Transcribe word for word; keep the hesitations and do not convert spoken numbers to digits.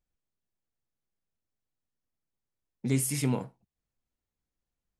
Listísimo.